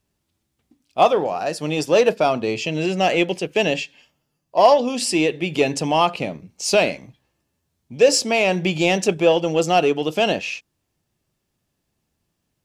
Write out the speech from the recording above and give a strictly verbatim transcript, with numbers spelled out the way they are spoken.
Otherwise, when he has laid a foundation and is not able to finish, all who see it begin to mock him, saying, "This man began to build and was not able to finish."